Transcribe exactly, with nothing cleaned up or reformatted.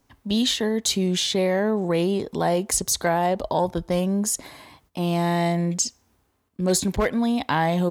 Be sure to share, rate, like, subscribe, all the things. And most importantly, I hope